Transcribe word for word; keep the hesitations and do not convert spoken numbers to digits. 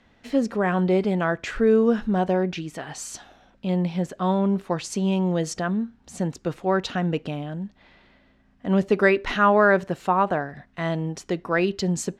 Life is grounded in our true Mother Jesus, in his own foreseeing wisdom since before time began, and with the great power of the Father and the great and supreme